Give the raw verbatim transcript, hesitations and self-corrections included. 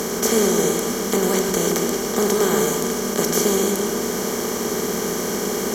teulu, enwedig, ond mae y tŷ.